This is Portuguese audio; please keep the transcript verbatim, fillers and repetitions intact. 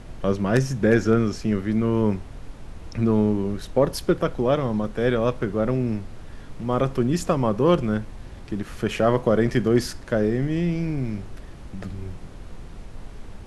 faz mais de dez anos, assim, eu vi no, no Esporte Espetacular uma matéria lá, pegaram um, um maratonista amador, né, que ele fechava quarenta e dois quilômetros em